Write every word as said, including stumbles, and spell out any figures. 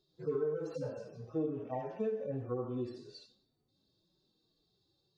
derivative senses, including adjective and verb uses.